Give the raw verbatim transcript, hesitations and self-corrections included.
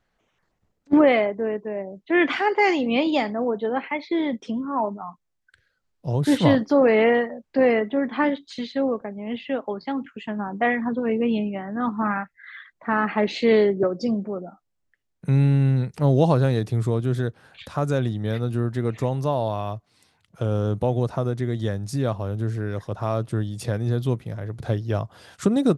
对对对，就是他在里面演的，我觉得还是挺好的。哦，是吗？就是作为对，就是他其实我感觉是偶像出身的，但是他作为一个演员的话，他还是有进步的。嗯，呃我好像也听说，就是他在里面的就是这个妆造啊，呃，包括他的这个演技啊，好像就是和他就是以前的一些作品还是不太一样。说那个